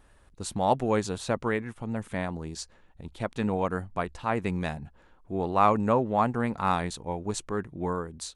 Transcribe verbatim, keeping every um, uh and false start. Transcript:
The small boys are separated from their families and kept in order by tithing men, who allowed no wandering eyes or whispered words.